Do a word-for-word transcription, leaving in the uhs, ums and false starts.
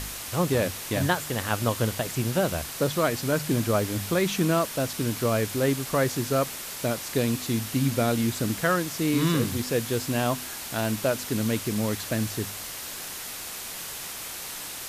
Oh, yeah, yeah. And that's going to have knock-on effects even further. That's right. So that's going to drive inflation up. That's going to drive labor prices up. That's going to devalue some currencies, mm. as we said just now, and that's going to make it more expensive.